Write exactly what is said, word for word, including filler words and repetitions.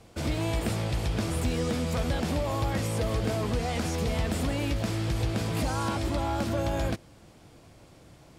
Stealing from the poor so the rich can't sleep. Cop lover.